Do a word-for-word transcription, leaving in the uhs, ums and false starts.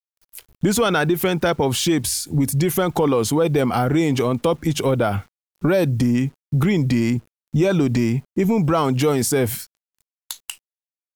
This one na different type of shapes with different colors wey dem arrange on top each other. Red dey, green dey, yellow dey, even brown join sef.